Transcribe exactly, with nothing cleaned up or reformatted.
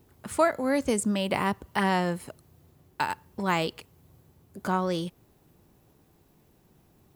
Fort Worth is made up of, uh, like, golly,